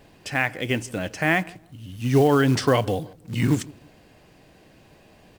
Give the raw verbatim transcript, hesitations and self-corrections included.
attack against an attack, you're in trouble. You've